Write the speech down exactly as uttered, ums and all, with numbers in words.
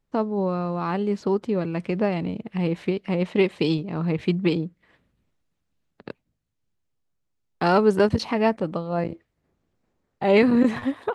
طب و- وأعلي صوتي ولا كده؟ يعني هيفرق هيفرق في ايه او هيفيد بايه؟ اه بالظبط، مفيش حاجة هتتغير. ايوه